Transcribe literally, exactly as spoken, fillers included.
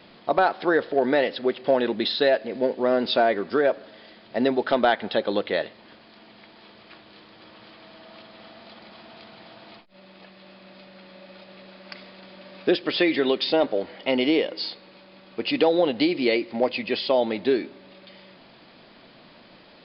about three or four minutes, at which point it'll be set and it won't run, sag, or drip, and then we'll come back and take a look at it. This procedure looks simple, and it is, but you don't want to deviate from what you just saw me do.